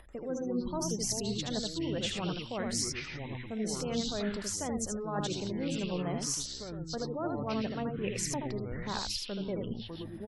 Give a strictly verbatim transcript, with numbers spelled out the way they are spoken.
It was an impulsive speech and a foolish one, of course, from the standpoint of sense and logic and reasonableness, but it was one that might be expected, perhaps, from Billy.